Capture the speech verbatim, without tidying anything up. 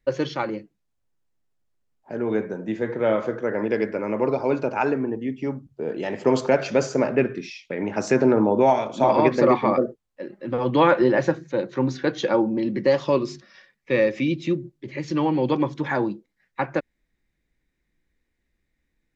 اسيرش عليها. حلو جدا، دي فكره فكره جميله جدا. انا برضو حاولت اتعلم من اليوتيوب يعني فروم سكراتش بس ما قدرتش، فاهمني، حسيت ان الموضوع ما صعب اه جدا جدا. بصراحة الموضوع للأسف فروم سكراتش أو من البداية خالص في في يوتيوب بتحس إن هو الموضوع مفتوح أوي. حتى